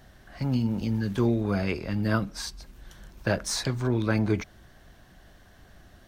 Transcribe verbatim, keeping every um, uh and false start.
hanging in the doorway announced that several languages